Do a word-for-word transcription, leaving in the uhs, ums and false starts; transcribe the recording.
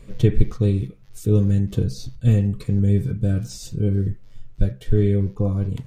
typically filamentous and can move about through bacterial gliding.